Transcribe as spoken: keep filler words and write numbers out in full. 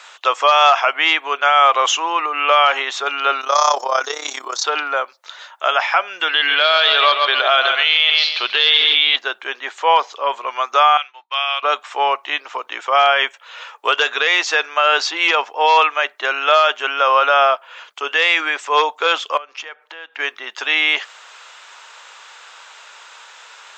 اصطفى حبيبنا رسول الله صلى الله عليه wasallam. Alhamdulillah Rabbil Alameen. Today is the twenty-fourth of Ramadan Mubarak fourteen forty-five. With the grace and mercy of Almighty Allah Jalla wala, today we focus on chapter twenty-three.